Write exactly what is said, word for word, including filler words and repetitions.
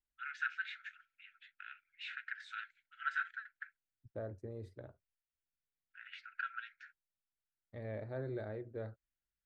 انا ما سالتكش مش اولمبيه، مش مش فاكر السؤال وانا سالتك. سألتنيش لا. ماشي طب كمل انت. آه، هل اللعيب ده